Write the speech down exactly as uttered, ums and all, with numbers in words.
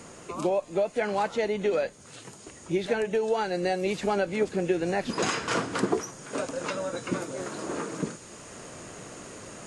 Go, go up there and watch Eddie do it. He's going to do one, and then each one of you can do the next one.